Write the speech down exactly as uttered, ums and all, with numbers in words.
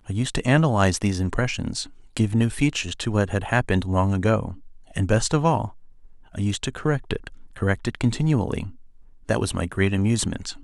I used to analyze these impressions, give new features to what had happened long ago, and best of all, I used to correct it, correct it continually. That was my great amusement.